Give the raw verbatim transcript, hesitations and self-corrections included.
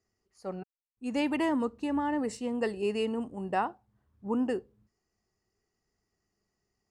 சொன்னார். இதைவிட முக்கியமான விஷயங்கள் ஏதேனும் உண்டா? உண்டு.